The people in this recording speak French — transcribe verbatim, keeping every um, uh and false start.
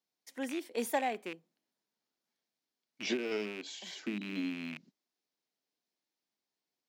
Explosif et ça l'a été. Je suis